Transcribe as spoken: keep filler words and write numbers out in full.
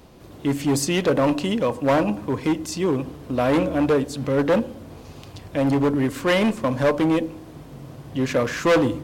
If you see the donkey of one who hates you lying under its burden, and you would refrain from helping it, you shall surely